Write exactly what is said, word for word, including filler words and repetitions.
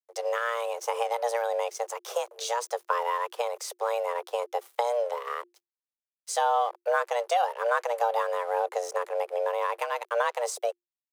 denying and saying, hey, that doesn't really make sense. I can't justify that. I can't explain that. I can't defend that. So I'm not going to do it. I'm not going to go down that road because it's not going to make me money. I'm not, I'm not going to speak